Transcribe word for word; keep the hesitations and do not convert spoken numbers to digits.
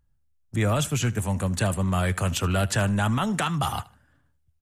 Vi har også forsøgt at få en kommentar fra Marie Consolata Namangamba.